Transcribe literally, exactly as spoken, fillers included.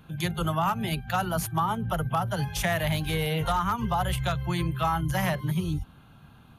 गिरदुनवा में कल आसमान पर बादल छाए रहेंगे, ताहम बारिश का कोई इम्कान ज़ाहिर नहीं।